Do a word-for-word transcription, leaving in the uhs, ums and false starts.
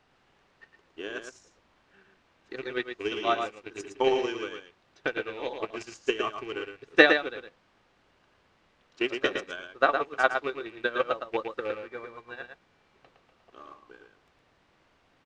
Yes. The only way to survive is the only way. Turn it on. Or just stay off with it. Stay off with it. James comes back. So that was absolutely no help whatsoever going on there.